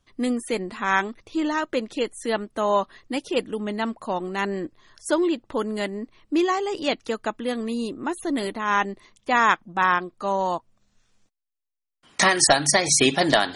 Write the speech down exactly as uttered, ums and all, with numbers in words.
หนึ่งเส้นทางที่ลาวเป็นเขตเสื่อมต่อในเขตลุ่มแม่น้ำของนั้นทรงฤทธิ์ผลเงินมีรายละเอียดเกี่ยวกับเรื่องนี้มาเสนอทานจากบางกอกท่านสารไส้ศรีพันดอน